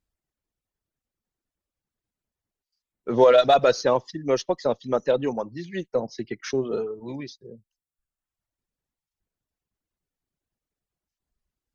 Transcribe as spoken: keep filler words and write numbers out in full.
Voilà, bah, bah c'est un film, je crois que c'est un film interdit au moins de dix-huit, hein, c'est quelque chose, euh, oui, oui, c'est...